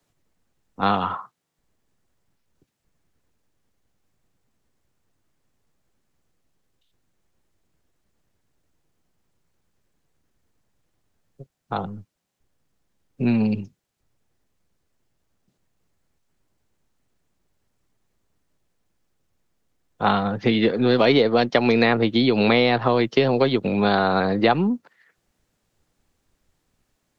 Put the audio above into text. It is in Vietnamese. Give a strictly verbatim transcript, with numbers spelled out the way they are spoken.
Ờ, ờ, ừm, ờ, thì bởi vậy bên trong miền Nam thì chỉ dùng me thôi chứ không có dùng ờ, giấm.